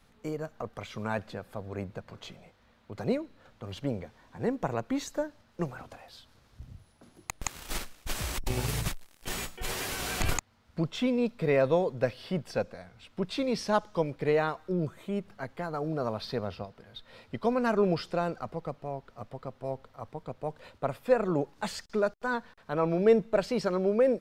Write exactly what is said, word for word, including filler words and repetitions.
Era el personatge favorit de Puccini. Ho teniu? Doncs vinga, anem per la pista número tres. Puccini, creador de hits eterns. Puccini sap com crear un hit a cada una de les seves òperes i com anar-lo mostrant a poc a poc, a poc a poc, a poc a poc, per fer-lo esclatar en el moment precís, en el moment